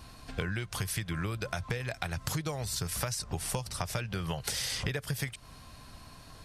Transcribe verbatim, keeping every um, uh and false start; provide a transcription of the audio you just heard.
Le préfet de l'Aude appelle à la prudence face aux fortes rafales de vent. Et la préfecture